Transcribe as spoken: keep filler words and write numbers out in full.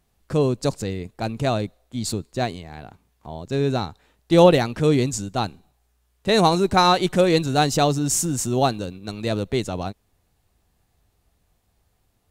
靠足侪干巧的技术才赢的啦。哦，这是啥？丢两颗原子弹，天皇是看到一颗原子弹消失四十万人，能量的八十万。